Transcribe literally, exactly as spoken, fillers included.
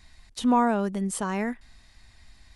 Tomorrow then, sire.